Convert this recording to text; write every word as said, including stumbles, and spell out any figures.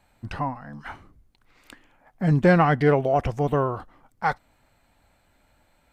time. And then I did a lot of other